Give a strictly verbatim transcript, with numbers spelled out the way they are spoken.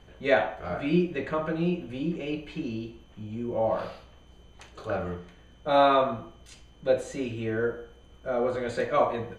Yeah, right. V the company V A P U R. Clever. Um, let's see here. Uh, what was I going to say? Oh, and